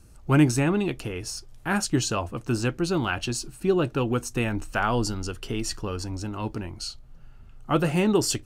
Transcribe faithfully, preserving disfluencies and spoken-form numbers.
When examining a case, ask yourself if the zippers and latches feel like they'll withstand thousands of case closings and openings. Are the handles secure?